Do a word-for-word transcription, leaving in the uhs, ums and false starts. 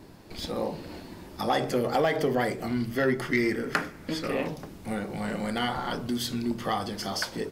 So I like to I like to write. I'm very creative. Okay. So when when, when I, I do some new projects, I'll spit.